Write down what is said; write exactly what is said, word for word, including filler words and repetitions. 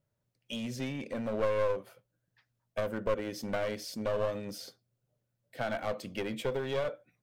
easy in the way of everybody's nice, no one's kind of out to get each other yet.